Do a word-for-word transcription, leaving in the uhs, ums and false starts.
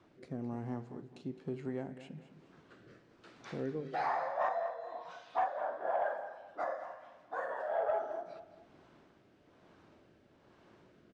Camera on him for to keep his reaction. There he goes.